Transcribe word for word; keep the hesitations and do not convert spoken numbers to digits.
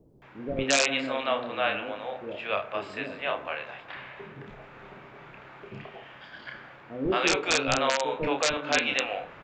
御台にその名を唱える者を主は罰せずにはおかれない。あのよくあの教会の会議でも